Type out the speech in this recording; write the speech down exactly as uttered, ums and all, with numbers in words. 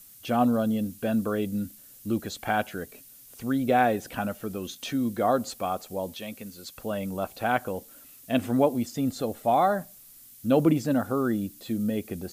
Jon Runyan, Ben Braden, Lucas Patrick. Three guys kind of for those two guard spots while Jenkins is playing left tackle. And from what we've seen so far, nobody's in a hurry to make a